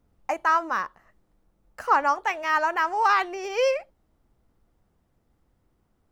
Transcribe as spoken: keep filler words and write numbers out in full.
ไอ้ตั้มอ่ะขอน้องแต่งงานแล้วนะเมื่อวานนี้